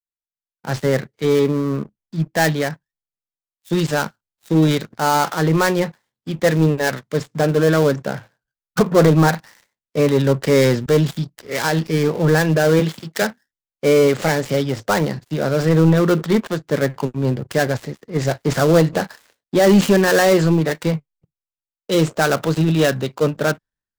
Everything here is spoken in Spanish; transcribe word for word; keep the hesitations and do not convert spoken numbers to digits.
hacer em, Italia, Suiza, subir a Alemania y terminar pues dándole la vuelta por el mar en lo que es Bélgica, eh, Holanda, Bélgica, eh, Francia y España. Si vas a hacer un Eurotrip, pues te recomiendo que hagas esa, esa vuelta. Y adicional a eso, mira que está la posibilidad de contratar